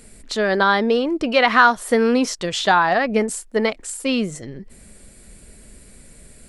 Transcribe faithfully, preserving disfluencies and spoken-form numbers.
and I mean to get a house in Leicestershire against the next season.